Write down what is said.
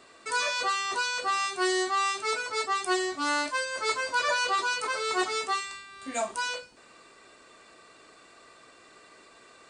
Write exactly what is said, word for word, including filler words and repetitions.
Plomb.